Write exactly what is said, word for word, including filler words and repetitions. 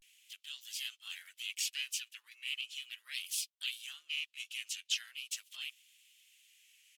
To build his empire at the expense of the remaining human race, a young ape begins a journey to fight